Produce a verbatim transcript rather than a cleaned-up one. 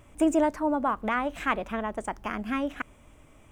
จริงๆเราโทรมาบอกได้ค่ะเดี๋ยวทางเราจะจัดการให้ค่ะ